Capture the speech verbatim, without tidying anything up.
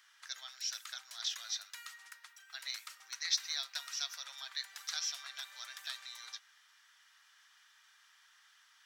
કરવાનું સરકારનું આશ્વાસન અને વિદેશથી આવતા મુસાફરો માટે ઓછા સમયના ક્વોરન્ટાઇનની યોજના